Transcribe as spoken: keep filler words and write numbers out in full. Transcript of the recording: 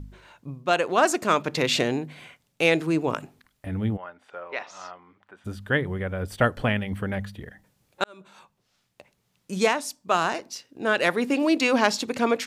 But it was a competition, and we won. And we won. So yes. um, this is great. We got to start planning for next year. Um, yes, but not everything we do has to become a